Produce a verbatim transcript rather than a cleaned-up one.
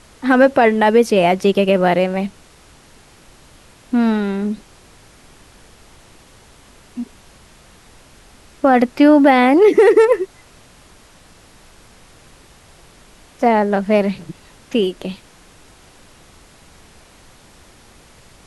हमें पढ़ना भी चाहिए जीके के बारे में। हम्म। पढ़ती हूँ बहन। चलो फिर। ठीक है।